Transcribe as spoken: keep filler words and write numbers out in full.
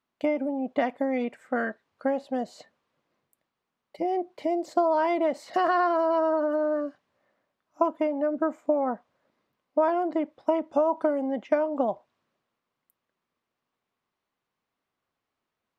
get when you decorate for Christmas. Tin tinselitis. Okay, number four. Why don't they play poker in the jungle?